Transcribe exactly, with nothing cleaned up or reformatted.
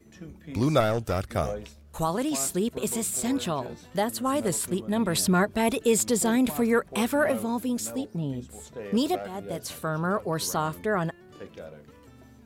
Blue Nile dot com. Quality sleep is essential. That's why the Sleep Number Smart Bed is designed for your ever-evolving sleep needs. Need a bed that's firmer or softer on